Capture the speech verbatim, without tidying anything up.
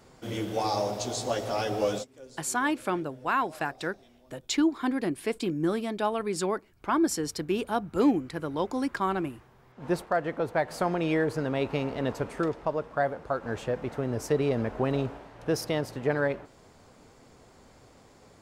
Be wowed just like I was. Aside from the wow factor, the two hundred fifty million dollar resort promises to be a boon to the local economy. This project goes back so many years in the making, and it's a true public-private partnership between the city and McWhinney. This stands to generate